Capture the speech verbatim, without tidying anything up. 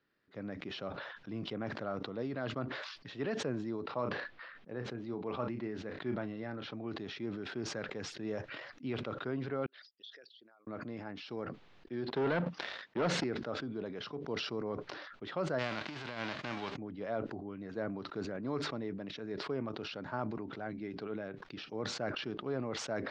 ennek is a linkje megtalálható leírásban. És egy recenziót had, recenzióból hadd idézzek, Kőbányai János, a Múlt és Jövő főszerkesztője írt a könyvről, és kezdcsinálónak néhány sor őtőle. Ő azt írta a Függőleges koporsóról, hogy hazájának, Izraelnek nem volt módja elpuhulni az elmúlt közel nyolcvan évben, és ezért folyamatosan háborúk lángjaitól ölelt kis ország, sőt olyan ország,